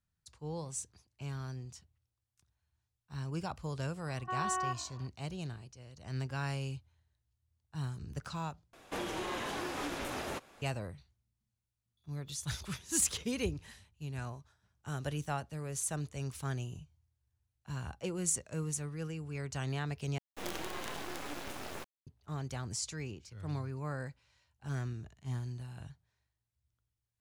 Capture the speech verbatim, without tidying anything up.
pools, and uh, we got pulled over at a gas station. Eddie and I did, and the guy, um, the cop, together. We were just like, we're skating, you know, um, but he thought there was something funny. Uh, it was it was a really weird dynamic, and yet on down the street sure. from where we were, um, and uh,